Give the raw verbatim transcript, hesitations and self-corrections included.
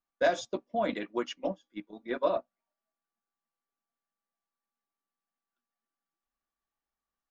That's the point at which most people give up.